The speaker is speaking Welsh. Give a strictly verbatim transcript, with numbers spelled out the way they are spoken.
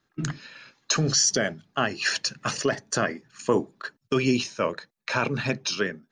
Twngsten, aifft, athletau, ffowc, ddwyieithog, carnhedryn